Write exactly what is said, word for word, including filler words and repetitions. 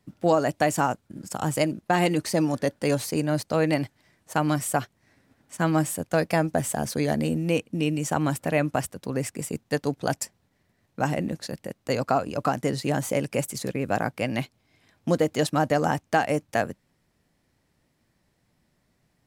puolet tai saa, saa sen vähennyksen, mutta että jos siinä olisi toinen samassa, samassa toi kämpässä asuja, niin, niin, niin, niin samasta rempasta tulisikin sitten tuplat vähennykset, että joka, joka on tietysti ihan selkeästi syrjivä rakenne. Mutta että jos me ajatellaan, että, että